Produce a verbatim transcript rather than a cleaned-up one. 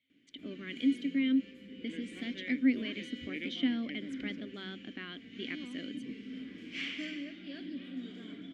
over on Instagram. This is such a great way to support the show and spread the love about the episodes.